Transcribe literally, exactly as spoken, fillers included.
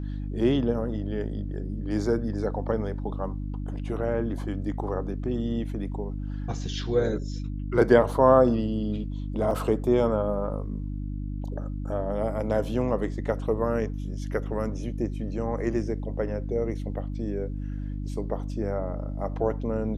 Et il, il, il, il les aide, il les accompagne dans les programmes culturels, il fait découvrir des pays, il fait découvrir... Ah, c'est chouette. La dernière fois, il, il a affrété un, un, un, un avion avec ses, quatre-vingts, ses quatre-vingt-dix-huit étudiants et les accompagnateurs. Ils sont partis, ils sont partis à, à Portland